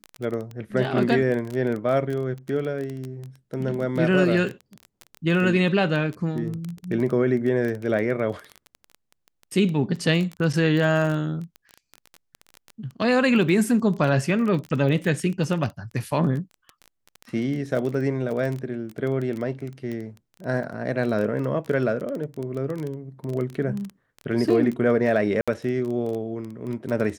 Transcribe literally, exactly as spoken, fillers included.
Claro, el Ya, Franklin bacán. vive en, vive en el barrio, es piola y andan weas Y más el otro, raras. yo, y el otro El, tiene plata, es como. sí. El Nico Bellic viene de, de la guerra, weón. Sí, pues, ¿cachai? Entonces ya. Oye, ahora que lo pienso en comparación, los protagonistas del cinco son bastante fome. Sí, esa puta tiene la wea entre el Trevor y el Michael que ah, ah, eran ladrones, no, pero eran ladrones, pues ladrones, como cualquiera. Pero el Nico Sí, Bellic culiao, venía de la guerra, sí, hubo un- un- una traición